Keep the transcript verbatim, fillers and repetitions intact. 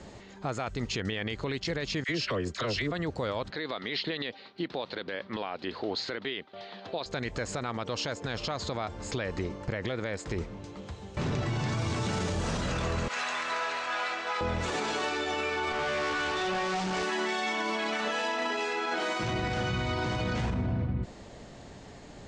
A zatim će Mija Nikolić reći više o istraživanju koje otkriva mišljenje i potrebe mladih u Srbiji. Ostanite sa nama do šesnaest časova, sledi pregled vesti.